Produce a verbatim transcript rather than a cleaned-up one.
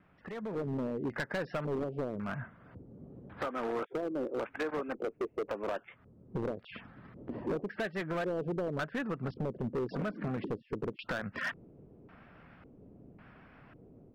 Требованная и какая самая уважаемая? Самая уважаемая, востребованная профессия – это врач. Врач. Это, кстати говоря, ожидаемый ответ. Вот мы смотрим по смс-кам, мы сейчас еще прочитаем.